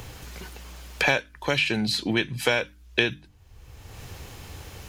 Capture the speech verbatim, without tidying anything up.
pet questions with that it